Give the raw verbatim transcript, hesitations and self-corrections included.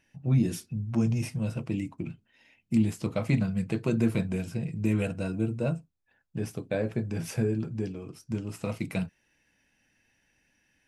Uy, es buenísima esa película. Y les toca finalmente pues defenderse, de verdad, verdad, les toca defenderse de, lo- de los, de los traficantes.